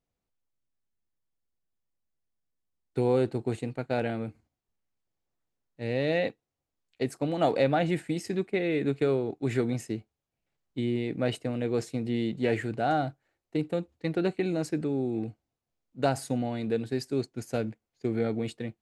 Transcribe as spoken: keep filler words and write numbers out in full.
Tô, eu tô curtindo pra caramba. É, é descomunal. É mais difícil do que, do que o, o jogo em si. E, mas tem um negocinho de, de ajudar. Tem, to, tem todo aquele lance do da summon ainda. Não sei se tu, tu sabe, se tu viu algum stream.